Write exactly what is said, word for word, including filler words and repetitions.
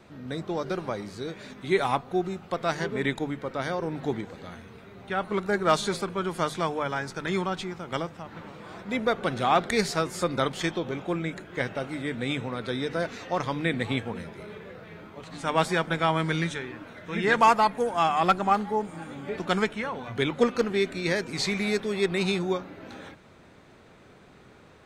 नहीं तो अदरवाइज ये आपको भी पता है, मेरे को भी पता है और उनको भी पता है। क्या आपको लगता है कि राष्ट्रीय स्तर पर जो फैसला हुआ अलायंस का नहीं होना चाहिए था, गलत था? नहीं, मैं पंजाब के संदर्भ से तो बिल्कुल नहीं कहता कि ये नहीं होना चाहिए था और हमने नहीं होने दी। उसकी शाबाशी आपने कहा हमें मिलनी चाहिए, तो ये बात आपको आलाकमान को तो कन्वे किया होगा? बिल्कुल कन्वे की है, इसीलिए तो ये नहीं हुआ।